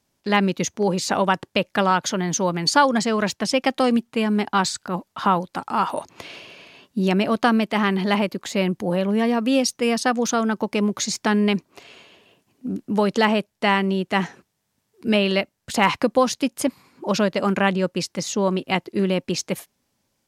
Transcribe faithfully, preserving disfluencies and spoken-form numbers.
Lämmityspuuhissa ovat Pekka Laaksonen Suomen saunaseurasta sekä toimittajamme Asko Hauta-aho. Ja me otamme tähän lähetykseen puheluja ja viestejä savusaunakokemuksistanne. Voit lähettää niitä meille sähköpostitse. Osoite on radio piste suomi ät yle piste